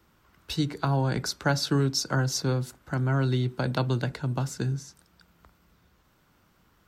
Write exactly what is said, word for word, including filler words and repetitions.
Peak hour express routes are served primarily by double-decker buses.